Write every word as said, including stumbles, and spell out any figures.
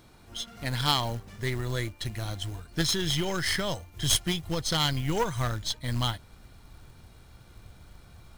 and how they relate to God's Word. This is your show to speak what's on your hearts and minds.